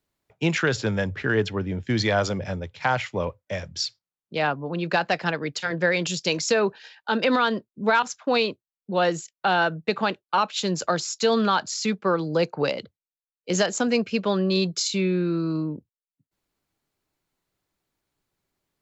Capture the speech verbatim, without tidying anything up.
interest and then periods where the enthusiasm and the cash flow ebbs. Yeah, but when you've got that kind of return, very interesting. So um, Imran, Ralph's point was uh, Bitcoin options are still not super liquid. Is that something people need to